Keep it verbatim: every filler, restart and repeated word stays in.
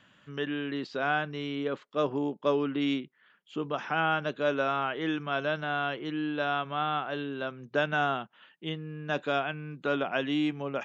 من لساني يفقه قولي سبحانك لا علم لنا إلا ما علمتنا إنك أنت العليم الحكيم